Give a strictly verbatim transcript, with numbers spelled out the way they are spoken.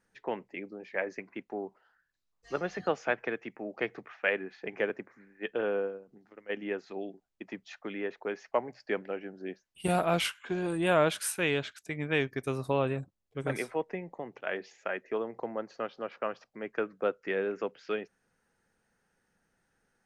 contigo de uns gajos em que tipo. Lembra-se daquele site que era tipo o que é que tu preferes? Em que era tipo uh, vermelho e azul e tipo te escolhia as coisas. Tipo, há muito tempo nós vimos isto. Yeah, acho que, yeah, acho que sei, acho que tenho ideia do que estás a falar. Yeah, Mano, eu voltei a encontrar este site. Eu lembro como antes nós, nós ficávamos tipo, meio que a debater as opções.